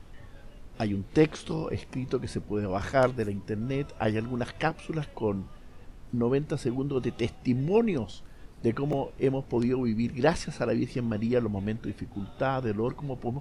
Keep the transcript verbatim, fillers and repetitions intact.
Hay un texto escrito que se puede bajar de la internet, hay algunas cápsulas con noventa segundos de testimonios de cómo hemos podido vivir gracias a la Virgen María los momentos de dificultad, de dolor, cómo podemos